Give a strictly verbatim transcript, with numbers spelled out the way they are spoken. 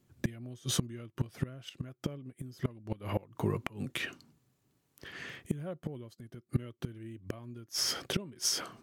Demos som bjöd på thrash metal med inslag av både hardcore och punk. I det här poddavsnittet möter vi bandets trummis